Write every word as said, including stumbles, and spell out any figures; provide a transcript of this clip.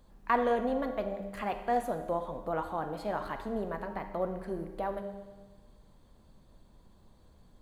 alert นี่มันเป็นคาแรคเตอร์ส่วนตัวของตัวละครไม่ใช่หรอคะที่มีมาตั้งแต่ต้นคือแก้ว